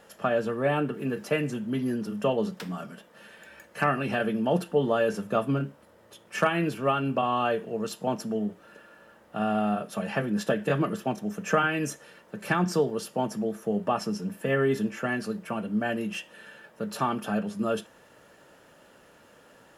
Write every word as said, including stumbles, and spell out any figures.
Payers around in the tens of millions of dollars at the moment, currently having multiple layers of government, trains run by or responsible, uh, sorry, having the state government responsible for trains, the council responsible for buses and ferries, and Translink trying to manage the timetables and those.